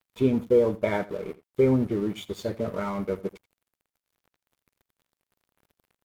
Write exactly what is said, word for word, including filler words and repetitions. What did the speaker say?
team failed badly, failing to reach the second round of the